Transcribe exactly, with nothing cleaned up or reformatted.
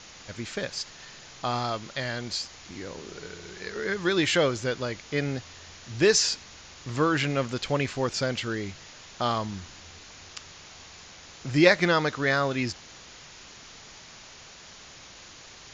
heavy fist. Um, and, you know, it, it really shows that, like, in this version of the twenty-fourth century, um, the economic realities